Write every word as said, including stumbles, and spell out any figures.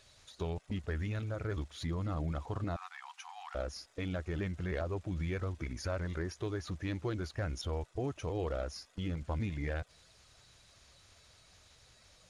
y pedían la reducción a una jornada de ocho horas, en la que el empleado pudiera utilizar el resto de su tiempo en descanso, ocho horas, y en familia.